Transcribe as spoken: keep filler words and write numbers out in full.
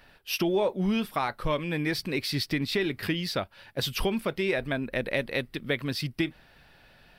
store udefra kommende, næsten eksistentielle kriser, altså trumfer det, at man, at, at, at hvad kan man sige, det